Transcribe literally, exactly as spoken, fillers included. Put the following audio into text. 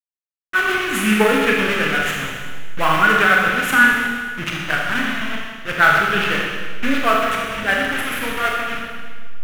همین زیبایی چطوری به دست میاد؟ با عمل جراحی سنگ کوچیک کردن به ترتیب بشه. این کار در این قسمت صحبت کنیم